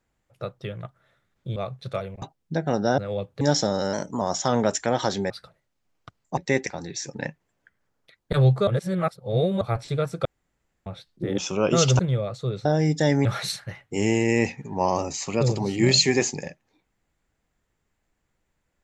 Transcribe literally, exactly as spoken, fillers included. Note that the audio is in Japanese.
ったっていうような意味はちょっとありますだからだ、ね。終わって皆さん、まあさんがつから始めますかね。てって感じですよね。いや、僕は別に大もはちがつからましえーて、それは意識なので僕にはそうです。高いタイミン見ましたね。グ。ええまあ、それはとても優そうですね。秀ですね。